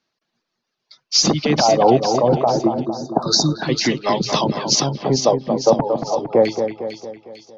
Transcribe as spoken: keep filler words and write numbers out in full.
司機大佬，嗰架事頭先喺元朗唐人收費收費收費收機